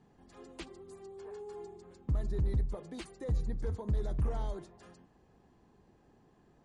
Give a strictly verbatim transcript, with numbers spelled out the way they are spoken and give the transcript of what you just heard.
Manje nilipa big stage, nipe for mela crowd.